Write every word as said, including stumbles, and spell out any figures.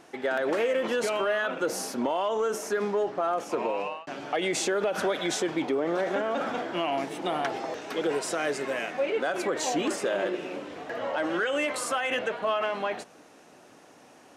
Guy, way to just grab the smallest symbol possible. Are you sure that's what you should be doing right now? No, it's not. Look at the size of that. That's what she said. I'm really excited to put on Mike's